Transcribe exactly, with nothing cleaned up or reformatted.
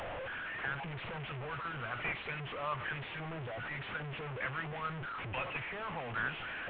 at the expense of workers, at the expense of consumers, at the expense of everyone but the shareholders.